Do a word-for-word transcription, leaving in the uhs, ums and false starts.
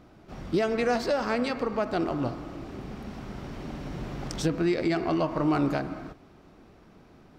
Yang dirasa hanya perbuatan Allah, seperti yang Allah firmankan,